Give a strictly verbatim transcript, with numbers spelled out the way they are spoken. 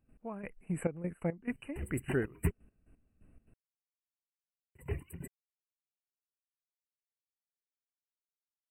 Why, he suddenly exclaimed, it can't be true.